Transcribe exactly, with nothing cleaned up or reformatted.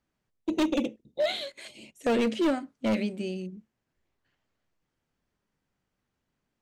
Ça aurait pu, hein. Il y avait des...